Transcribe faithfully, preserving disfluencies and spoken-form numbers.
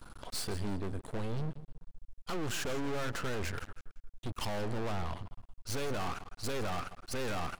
said he to the queen. "I will show you our treasure." He called aloud, "Zadok, Zadok, Zadok."